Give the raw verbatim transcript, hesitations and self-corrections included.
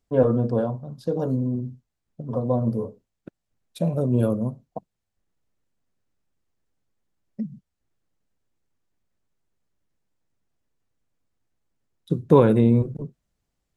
Nhiều nhiều tuổi không? Sếp hơn, hơn có bao nhiêu tuổi? Chắc hơn nhiều đúng không? Chục tuổi thì